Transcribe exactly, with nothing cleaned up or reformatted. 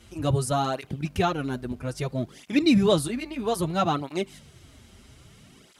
ingabo za Repubulika Iharanira Demokarasi ya Kongo. Ibi ni ibibazo, ibi ni ibibazo mw'abantu mwe